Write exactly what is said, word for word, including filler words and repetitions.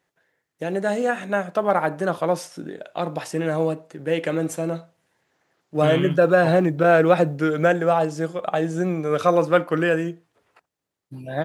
يعني ده هي إحنا يعتبر عدّينا خلاص أربع سنين أهوّة، باقي كمان سَنة إمم. وهنبدأ بقى هانت بقى الواحد مَلِّ بقى عايز يخ عايزين نخلّص بقى الكلية دي.